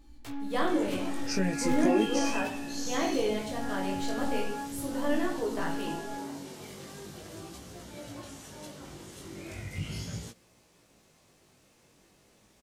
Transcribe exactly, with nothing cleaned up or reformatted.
यामुळे न्याय देण्याच्या कार्यक्षमतेत सुधारणा होत आहे.